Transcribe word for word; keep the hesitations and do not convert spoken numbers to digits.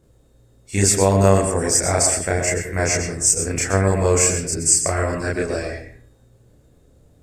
He is well known for his astrometric measurements of internal motions in spiral nebulae.